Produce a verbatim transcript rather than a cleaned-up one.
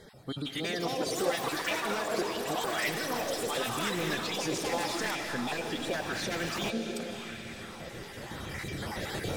We began on the story of the epileptic blind by the demon that Jesus cast out from Matthew chapter seventeen.